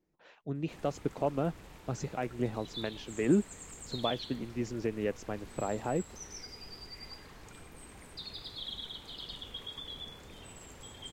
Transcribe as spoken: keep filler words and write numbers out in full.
und nicht das bekomme, was ich eigentlich als Mensch will, zum Beispiel in diesem Sinne jetzt meine Freiheit,